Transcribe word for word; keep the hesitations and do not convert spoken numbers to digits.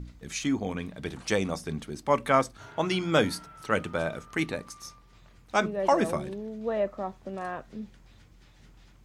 of shoehorning a bit of Jane Austen into his podcast on the most threadbare of pretexts. I'm you guys horrified. Are way across the map.